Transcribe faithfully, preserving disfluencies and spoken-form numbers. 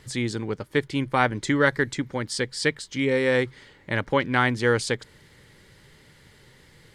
season with a fifteen five and two record, two point six six G A A, and a point nine oh six